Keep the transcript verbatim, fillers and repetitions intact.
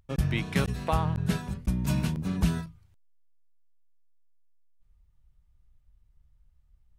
Pika-pa.